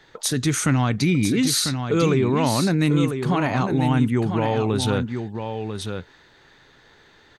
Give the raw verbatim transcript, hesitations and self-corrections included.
to different ideas, to different ideas earlier on, and then you've kind of outlined your role as a your role as a